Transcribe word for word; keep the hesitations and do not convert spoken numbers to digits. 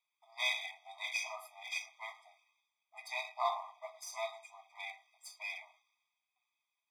Canadian, the nation of nation Britain, retained power, but the savage were drained its fame.